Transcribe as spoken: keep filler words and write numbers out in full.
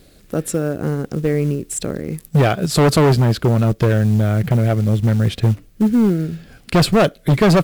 that's a, a, a very neat story. Yeah, so it's always nice going out there and uh, kind of having those memories too. Mm-hmm. Guess what? You guys have